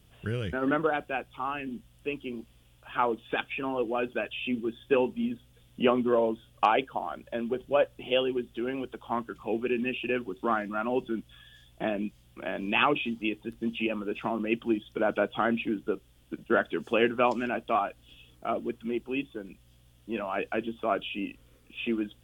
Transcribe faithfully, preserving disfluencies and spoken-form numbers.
Really? And I remember at that time thinking how exceptional it was that she was still these young girls' icon. And with what Haley was doing with the Conquer COVID initiative with Ryan Reynolds, and and and now she's the assistant G M of the Toronto Maple Leafs, but at that time she was the, the director of player development, I thought, uh, with the Maple Leafs. And, you know, I, I just thought she she was